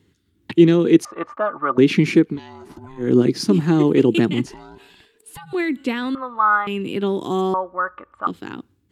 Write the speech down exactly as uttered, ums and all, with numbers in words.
You know, it's it's that relationship math where like somehow it'll balance. Somewhere down the line, it'll all work itself out.